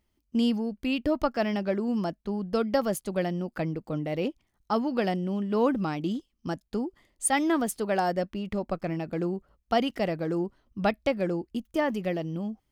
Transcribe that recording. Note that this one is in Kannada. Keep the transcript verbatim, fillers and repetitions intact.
ನೀವು ಪೀಠೋಪಕರಣಗಳು ಮತ್ತು ದೊಡ್ಡ ವಸ್ತುಗಳನ್ನು ಕಂಡುಕೊಂಡರೆ, ಅವುಗಳನ್ನು ಲೋಡ್ ಮಾಡಿ ಮತ್ತು ಸಣ್ಣ ವಸ್ತುಗಳಾದ ಪೀಠೋಪಕರಣಗಳು, ಪರಿಕರಗಳು, ಬಟ್ಟೆಗಳು ಇತ್ಯಾದಿಗಳನ್ನು